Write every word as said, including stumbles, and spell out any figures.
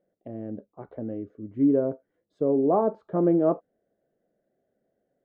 and Akane Fujita. So lots coming up.